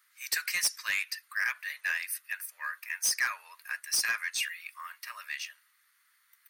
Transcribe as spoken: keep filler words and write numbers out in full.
He took his plate, grabbed a knife and fork, and scowled at the savagery on television.